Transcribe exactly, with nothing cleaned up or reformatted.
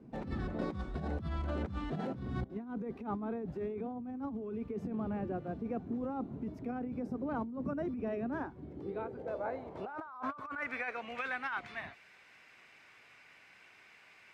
यहाँ देखे हमारे जयगांव में ना होली कैसे मनाया जाता है, ठीक है, पूरा पिचकारी के साथ। हम लोग को नहीं भिगाएगा ना? भिगा सकता है भाई। ना ना हम लोग को नहीं भिगाएगा, मोबाइल है ना हाथ में।